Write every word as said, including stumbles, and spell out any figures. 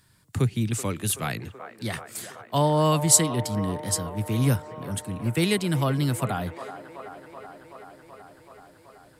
på hele folkets vegne. Ja, og vi sælger dine, altså vi vælger, undskyld, vi vælger dine holdninger for dig.